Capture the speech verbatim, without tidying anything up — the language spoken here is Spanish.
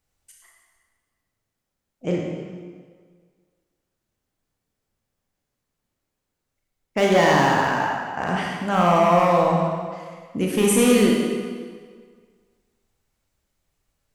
El, calla. Ah, no. Difícil.